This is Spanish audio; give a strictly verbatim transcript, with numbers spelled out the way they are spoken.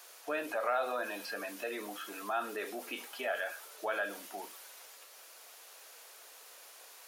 Fue enterrado en el cementerio musulmán de Bukit Kiara, Kuala Lumpur.